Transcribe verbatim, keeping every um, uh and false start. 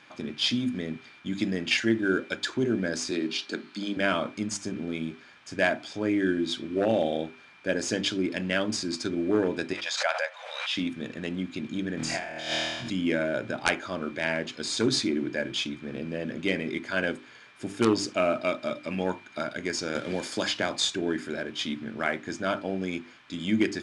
an achievement, you can then trigger a Twitter message to beam out instantly to that player's wall that essentially announces to the world that they just got that cool achievement. And then you can even attach the uh, the icon or badge associated with that achievement. And then again, it, it kind of fulfills a, a, a more, uh, I guess, a, a more fleshed out story for that achievement, right? Because not only do you get to